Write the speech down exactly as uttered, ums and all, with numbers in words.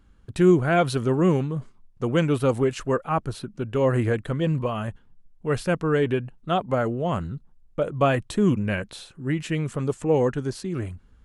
The two halves of the room, the windows of which were opposite the door he had come in by, were separated not by one, but by two nets reaching from the floor to the ceiling.